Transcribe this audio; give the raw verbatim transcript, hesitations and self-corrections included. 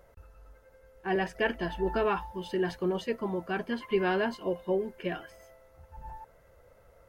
A las cartas boca abajo se las conoce como cartas privadas o home keys.